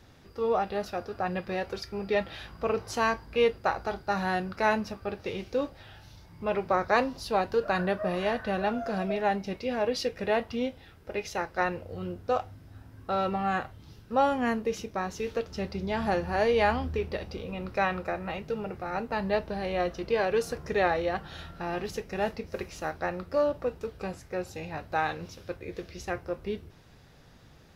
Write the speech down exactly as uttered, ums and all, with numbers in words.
itu ada suatu tanda bahaya, terus kemudian perut sakit, tak tertahankan seperti itu, merupakan suatu tanda bahaya dalam kehamilan. Jadi harus segera diperiksakan untuk e, meng mengantisipasi terjadinya hal-hal yang tidak diinginkan, karena itu merupakan tanda bahaya. Jadi harus segera ya, harus segera diperiksakan ke petugas kesehatan. Seperti itu, bisa ke